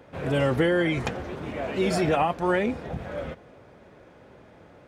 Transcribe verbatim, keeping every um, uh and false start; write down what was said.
that are very easy to operate.